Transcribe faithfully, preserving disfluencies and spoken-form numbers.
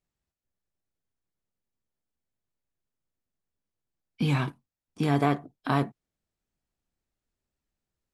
Yeah. Yeah, that I